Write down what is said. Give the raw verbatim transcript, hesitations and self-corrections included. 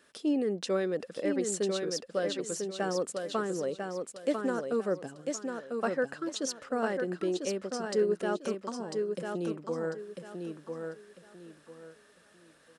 Keen enjoyment of Keen every sensuous pleasure was balanced finally, balanced, if not overbalanced, if not overbalanced, by her conscious pride in being able to do without them all, if need were, if need were.